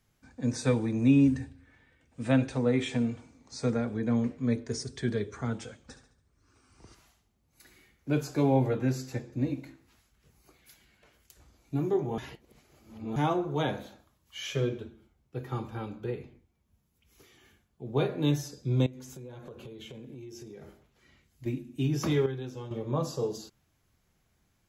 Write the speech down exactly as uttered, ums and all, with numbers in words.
And so we need ventilation so that we don't make this a two-day project. Let's go over this technique. Number one, how wet should the compound be? Wetness makes the application easier. The easier it is on your muscles,